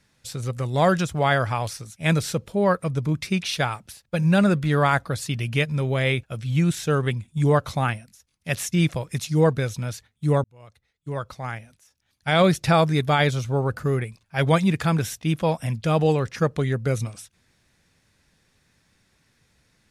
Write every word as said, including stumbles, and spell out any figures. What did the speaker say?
of the largest wirehouses and the support of the boutique shops, but none of the bureaucracy to get in the way of you serving your clients. At Stifel, it's your business, your book, your clients. I always tell the advisors we're recruiting, I want you to come to Stifel and double or triple your business.